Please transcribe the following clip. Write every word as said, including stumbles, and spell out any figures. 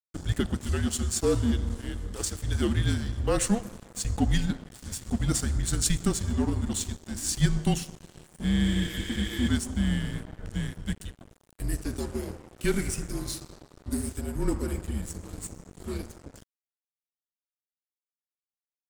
Duplica el cuestionario censal en, en, hacia fines de abril y mayo, cinco mil, de cinco mil a seis mil censistas y del orden de los setecientos eh, de, de, de equipo. En esta etapa, ¿qué requisitos debe tener uno para inscribirse para esto?